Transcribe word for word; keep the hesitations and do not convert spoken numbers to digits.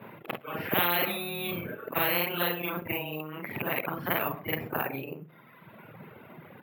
study, but then learn new things like outside of just studying.